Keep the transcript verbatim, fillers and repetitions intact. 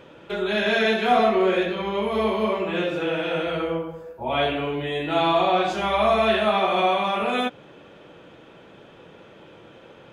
Legea lui Dumnezeu o-ai lumina și